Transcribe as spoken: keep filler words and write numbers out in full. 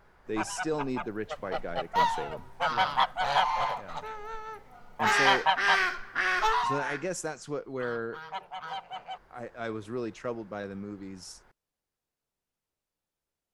they still need the rich white guy to come save them. Yeah. Yeah. And so, so I guess that's what where I, I was really troubled by the movies